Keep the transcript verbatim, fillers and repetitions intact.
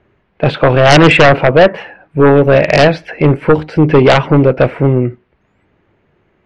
Das koreanische Alphabet wurde erst im fünfzehnten Jahrhundert erfunden.